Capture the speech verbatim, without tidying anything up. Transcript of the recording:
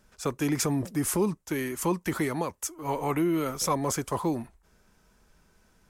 Så att det är liksom det är fullt i, fullt i schemat. Har, har du samma situation?